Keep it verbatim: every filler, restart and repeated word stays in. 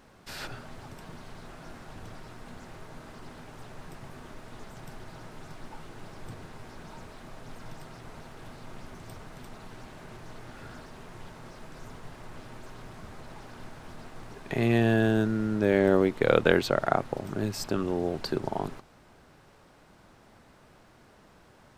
And there we go. There's our apple. It stemmed a little too long.